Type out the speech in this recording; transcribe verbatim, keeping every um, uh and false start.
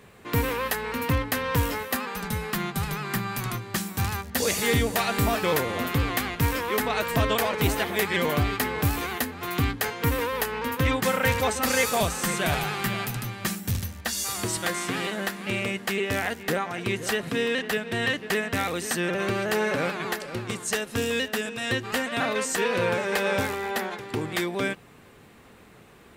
ويحيى يوفا أكفادو يوفا أكفادو الأرتيست حبيبي هو يوفا الريكوس الريكوس اسمع سنيدي عدع يتفد مدنا وسام يتفد مدنا وسام قولي وين